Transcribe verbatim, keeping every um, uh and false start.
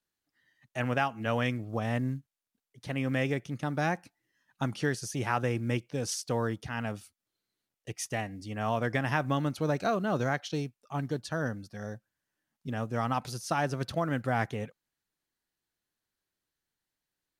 And without knowing when Kenny Omega can come back, I'm curious to see how they make this story kind of extend. You know, they're going to have moments where like, oh no, they're actually on good terms. They're, you know, they're on opposite sides of a tournament bracket.